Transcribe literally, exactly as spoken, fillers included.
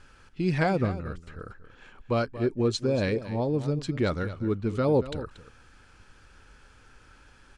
He had unearthed her, but it was they, all of them together, who had developed her.